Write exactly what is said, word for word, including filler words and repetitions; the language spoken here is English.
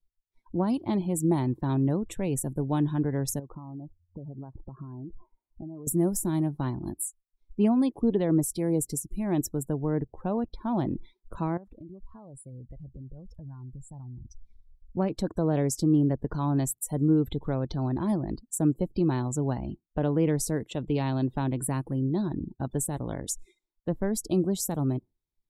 White and his men found no trace of the one hundred or so colonists they had left behind, and there was no sign of violence. The only clue to their mysterious disappearance was the word Croatoan carved into a palisade that had been built around the settlement. White took the letters to mean that the colonists had moved to Croatoan Island, some fifty miles away, but a later search of the island found exactly none of the settlers. The first English settlement